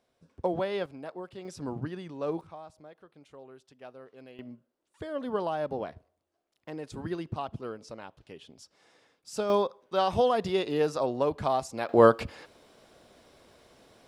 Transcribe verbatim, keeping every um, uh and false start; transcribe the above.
a way of networking some really low-cost microcontrollers together in a fairly reliable way. And it's really popular in some applications. So the whole idea is a low-cost network